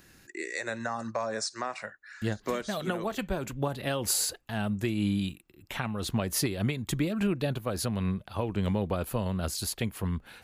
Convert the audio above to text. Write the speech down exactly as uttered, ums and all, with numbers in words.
in a non-biased matter. Yeah. But now, now know, what about what else um, the cameras might see? I mean, to be able to identify someone holding a mobile phone as distinct from